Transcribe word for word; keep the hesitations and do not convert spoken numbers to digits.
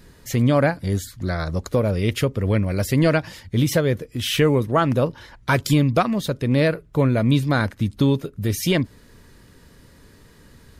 señora, es la doctora de hecho, pero bueno, a la señora Elizabeth Sherwood Randall, a quien vamos a tener con la misma actitud de siempre.